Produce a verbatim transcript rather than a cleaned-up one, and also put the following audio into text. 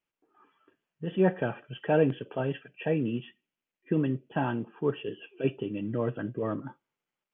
This aircraft was carrying supplies for Chinese Kuomintang forces fighting in northern Burma.